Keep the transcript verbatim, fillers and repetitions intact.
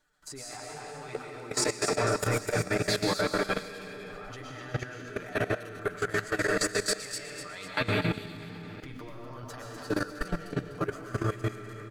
See, I always say that one thing that makes for a good characteristics, right? I mean, people are all entitled to their opinion, but if we're doing